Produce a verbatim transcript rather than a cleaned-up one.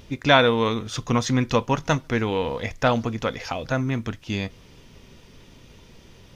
Y claro, sus conocimientos aportan, pero está un poquito alejado también porque